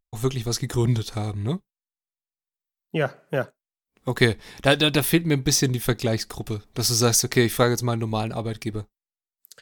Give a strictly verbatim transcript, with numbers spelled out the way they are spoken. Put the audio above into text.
auch wirklich was gegründet haben, ne? Ja, ja. Okay, da, da, da fehlt mir ein bisschen die Vergleichsgruppe, dass du sagst, okay, ich frage jetzt mal einen normalen Arbeitgeber.